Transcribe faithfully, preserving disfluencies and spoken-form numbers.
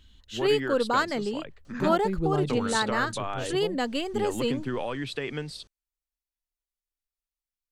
શ્રી કુરબાન અલી ગોરખપુર જિલ્લાના શ્રી નગેન્દ્ર સિંહ